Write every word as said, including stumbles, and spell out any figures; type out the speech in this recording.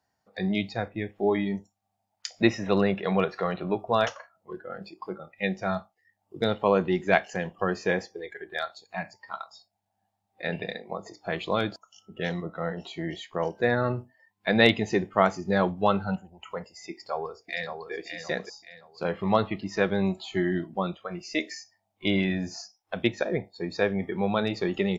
a new tab here for you. This is the link and what it's going to look like. We're going to click on enter. We're going to follow the exact same process, but then go down to add to cart. And then once this page loads, again, we're going to scroll down, and there you can see the price is now one hundred twenty-six dollars and thirty cents. So from one hundred fifty-seven dollars to one hundred twenty-six dollars is a big saving. So you're saving a bit more money, so you're getting